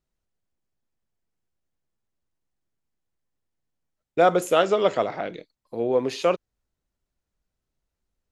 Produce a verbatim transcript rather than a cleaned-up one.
لا بس عايز اقول لك على حاجه، هو مش شرط.